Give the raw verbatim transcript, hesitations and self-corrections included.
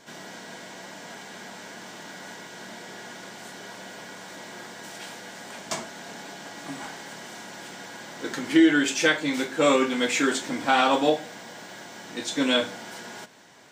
The computer is checking the code to make sure it's compatible. It's going to